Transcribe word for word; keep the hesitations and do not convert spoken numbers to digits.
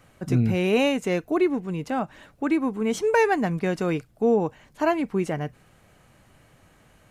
즉 음. 배의 이제 꼬리 부분이죠. 꼬리 부분에 신발만 남겨져 있고 사람이 보이지 않았.